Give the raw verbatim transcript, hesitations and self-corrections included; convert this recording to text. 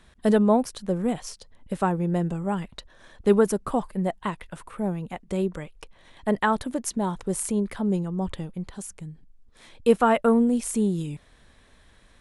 and amongst the rest, if I remember right, there was a cock in the act of crowing at daybreak, and out of its mouth was seen coming a motto in Tuscan, "If I only see you."